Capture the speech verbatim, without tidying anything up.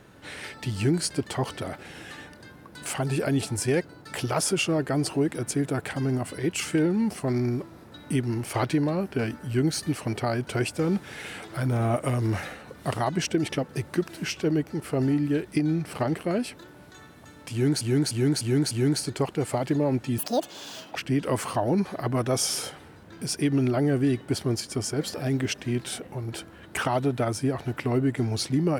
Die jüngste Tochter fand ich eigentlich ein sehr klassischer, ganz ruhig erzählter Coming-of-Age-Film von eben Fatima, der jüngsten von drei Töchtern, einer ähm, arabischstämmigen, ich glaube ägyptischstämmigen Familie in Frankreich. Die jüngst, jüngst, jüngst, jüngst, jüngste Tochter Fatima, um die es geht, steht auf Frauen, aber das ist eben ein langer Weg, bis man sich das selbst eingesteht. Und gerade da sie auch eine gläubige Muslima